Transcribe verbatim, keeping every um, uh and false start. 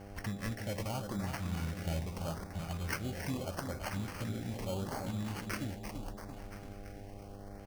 die in Vertrag gemacht betrachten, aber so viel Attraktivvermögen braucht ihnen nicht zu.